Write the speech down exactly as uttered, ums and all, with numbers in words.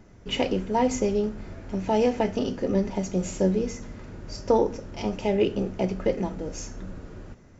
check if lifesaving and firefighting equipment has been serviced stowed and carried in adequate numbers